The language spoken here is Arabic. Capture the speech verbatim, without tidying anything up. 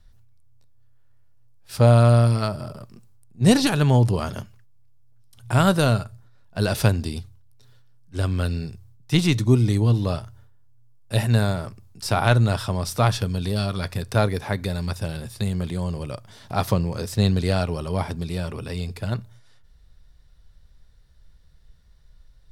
فنرجع لموضوعنا. هذا الأفندي لما تيجي تقول لي والله إحنا سعرنا خمسة عشر مليار لكن التارجت حقنا مثلا اثنين مليون ولا عفوا اثنين مليار ولا واحد مليار ولا أي كان،